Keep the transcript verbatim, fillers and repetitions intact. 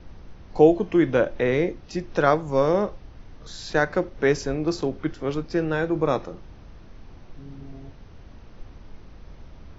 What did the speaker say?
колкото и да е, ти трябва всяка песен да се опитваш да ти е най-добрата.